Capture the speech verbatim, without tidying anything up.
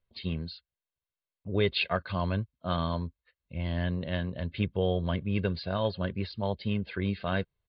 teams, which are common, um, and, and, and people might be themselves, might be a small team, three, five